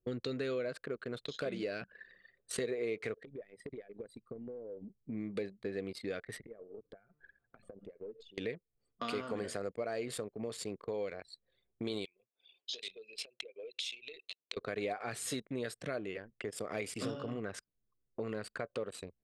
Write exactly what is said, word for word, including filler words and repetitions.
Un montón de horas, creo que nos Sí. tocaría ser, eh, creo que el viaje sería algo así como mm, pues, desde mi ciudad, que sería Bogotá, a Santiago de Chile, que Ah, mira. comenzando por ahí son como cinco horas mínimo. Sí. Después de Santiago de Chile, tocaría a Sydney, Australia, que son, ahí sí son como Ah, unas, unas catorce.